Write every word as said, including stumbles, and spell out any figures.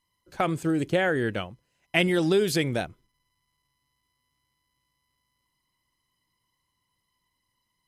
come through the Carrier Dome, and you're losing them.